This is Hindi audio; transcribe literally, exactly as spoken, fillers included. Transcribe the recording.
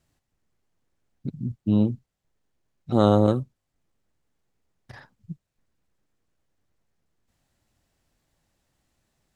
हम्म। हाँ हाँ।